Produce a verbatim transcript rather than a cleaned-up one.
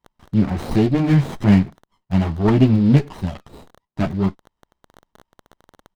you are saving your strength and avoiding mix-ups that will